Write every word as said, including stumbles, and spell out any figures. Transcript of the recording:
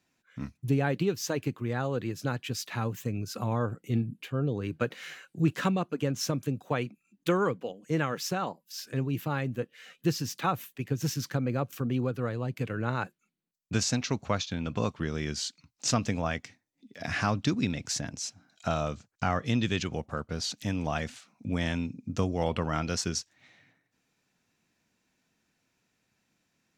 Hmm. The idea of psychic reality is not just how things are internally, but we come up against something quite durable in ourselves. And we find that this is tough because this is coming up for me whether I like it or not. The central question in the book really is something like, how do we make sense of our individual purpose in life when the world around us is